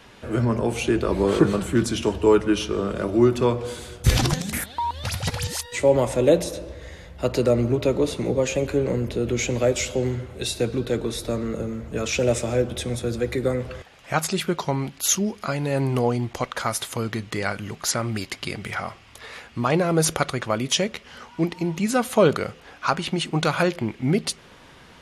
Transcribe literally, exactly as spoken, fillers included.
wenn man aufsteht, aber man fühlt sich doch deutlich äh, erholter. Ich war mal verletzt, hatte dann einen Bluterguss im Oberschenkel und äh, durch den Reizstrom ist der Bluterguss dann ähm, ja, schneller verheilt bzw. weggegangen. Herzlich willkommen zu einer neuen Podcast-Folge der Luxamed GmbH. Mein Name ist Patrick Walicek und in dieser Folge habe ich mich unterhalten mit